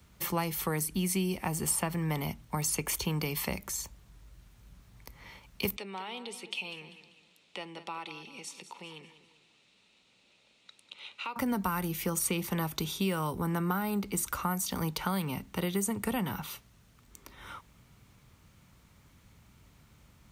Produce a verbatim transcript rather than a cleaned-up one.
life for as easy as a seven-minute or sixteen-day fix. If the mind is the king, then the body is the queen. How can the body feel safe enough to heal when the mind is constantly telling it that it isn't good enough?